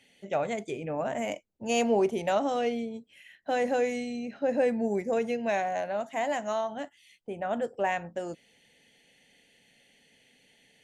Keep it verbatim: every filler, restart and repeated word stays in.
Chỗ nhà chị nữa, nghe mùi thì nó hơi hơi hơi hơi hơi mùi thôi nhưng mà nó khá là ngon á. Thì nó được làm từ